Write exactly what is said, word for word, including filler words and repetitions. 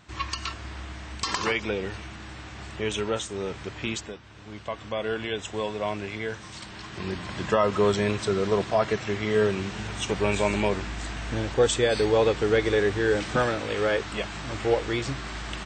regulator. Here's the rest of the, the piece that we talked about earlier. It's welded onto here, and the, the drive goes into the little pocket through here, and that's what runs on the motor. And of course you had to weld up the regulator here permanently, right? Yeah. And for what reason?